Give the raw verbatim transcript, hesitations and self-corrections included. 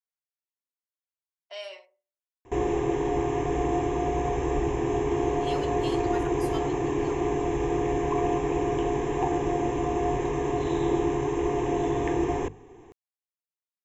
É. Eu entendo, mas a pessoa não entendeu.